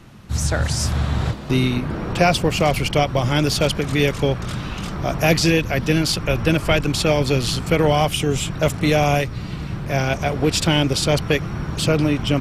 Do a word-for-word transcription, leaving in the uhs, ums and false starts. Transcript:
officers. The task force officer stopped behind the suspect vehicle, uh, exited, identi identified themselves as federal officers, F B I, uh, at which time the suspect suddenly jumped